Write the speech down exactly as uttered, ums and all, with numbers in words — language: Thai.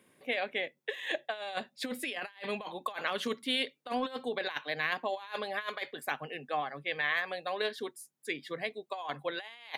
โอเคโอเคเอ่อชุดสีอะไรมึงบอกกูก่อนเอาชุดที่ต้องเลือกกูเป็นหลักเลยนะเพราะว่ามึงห้ามไปปรึกษาคนอื่นก่อนโอเคไหมมึงต้องเลือกชุดสี่ชุดให้กูก่อนคนแรก